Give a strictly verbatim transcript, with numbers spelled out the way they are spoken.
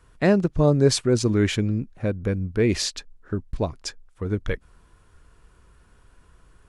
and upon this resolution had been based her plot for the picture.